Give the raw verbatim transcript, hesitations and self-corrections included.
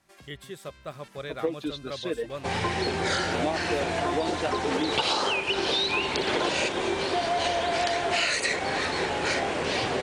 କିଛି ସପ୍ତାହ ପରେ ରାମଚନ୍ଦ୍ର ବସବନ୍ତ